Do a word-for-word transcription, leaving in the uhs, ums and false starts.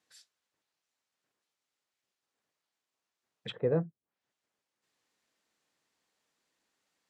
مش كده؟